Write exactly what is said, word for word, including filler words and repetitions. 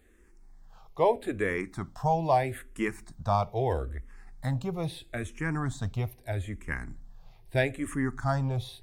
Go today to pro life gift dot org and give us as generous a gift as you can. Thank you for your kindness